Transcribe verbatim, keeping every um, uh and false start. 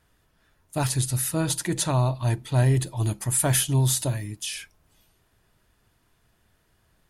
That is the first guitar I played on a professional stage.